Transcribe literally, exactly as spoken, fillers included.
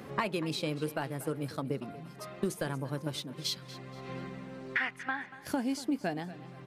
اگه میشه امروز بعد از ظهر میخوام ببینمت. دوست دارم باهات آشنا بشم. حتما. خواهش میکنم.